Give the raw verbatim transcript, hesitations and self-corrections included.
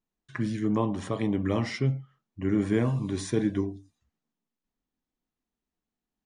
exclusivement de farine blanche, de levain, de sel et d'eau.